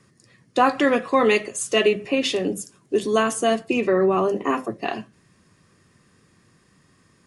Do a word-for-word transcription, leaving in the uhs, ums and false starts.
Doctor McCormick studied patients with Lassa fever while in Africa.